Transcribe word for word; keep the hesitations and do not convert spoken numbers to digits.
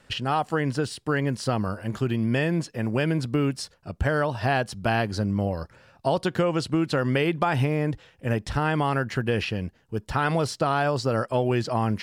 Offerings this spring and summer, including men's and women's boots, apparel, hats, bags, and more. Altacovis boots are made by hand in a time-honored tradition with timeless styles that are always on